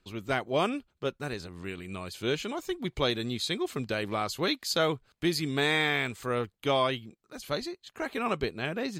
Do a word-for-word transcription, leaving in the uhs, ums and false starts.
with that one, but that is a really nice version. I think we played a new single from Dave last week, so busy man for a guy, let's face it, he's cracking on a bit nowadays.